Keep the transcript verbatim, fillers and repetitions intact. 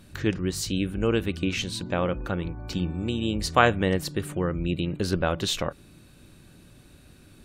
could receive notifications about upcoming team meetings five minutes before a meeting is about to start.